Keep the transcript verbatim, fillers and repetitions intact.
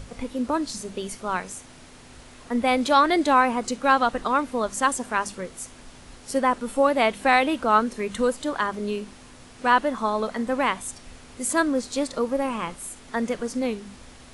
by picking bunches of these flowers. And then John and Dory had to grab up an armful of sassafras roots, so that before they had fairly gone through Toadstool Avenue, Rabbit Hollow and the rest, the sun was just over their heads, and it was noon.